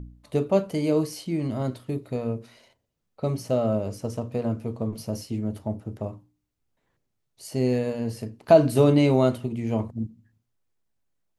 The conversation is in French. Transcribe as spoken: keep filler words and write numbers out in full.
de pâtes, et il y a aussi une, un truc euh, comme ça, ça s'appelle un peu comme ça, si je me trompe pas. C'est euh, c'est calzone ou un truc du genre.